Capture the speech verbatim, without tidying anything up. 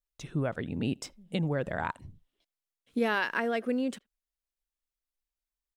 to whoever you meet in where they're at. Yeah, I like when you talk